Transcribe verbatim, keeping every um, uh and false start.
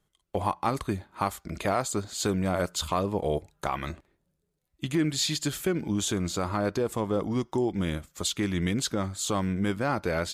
og har aldrig haft en kæreste, selvom jeg er tredive år gammel. Igennem de sidste fem udsendelser har jeg derfor været ude at gå med forskellige mennesker, som med hver deres